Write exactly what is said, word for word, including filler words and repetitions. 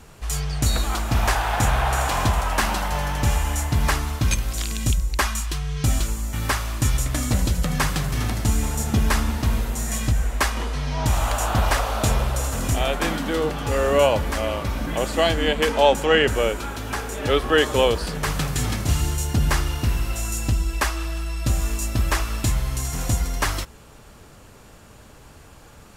I didn't do very well. Uh, I was trying to hit all three, but it was pretty close.